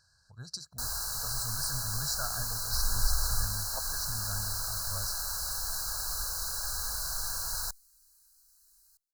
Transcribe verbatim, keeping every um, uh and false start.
richtig gut, dass es so ein bisschen gemischter Eindruck entsteht zu dem optischen Design des Abenteuers.